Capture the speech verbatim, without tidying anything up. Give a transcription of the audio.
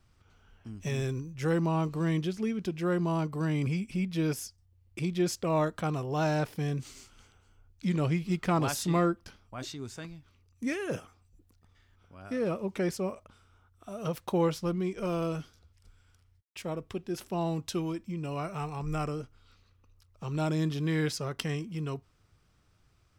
Mm-hmm. And Draymond Green, just leave it to Draymond Green. He he just he just started kind of laughing. You know, he, he kind of smirked. She, while she was singing? Yeah. Wow. Yeah, okay, so uh, of course, let me uh, try to put this phone to it. You know, I, I'm not a I'm not an engineer, so I can't, you know,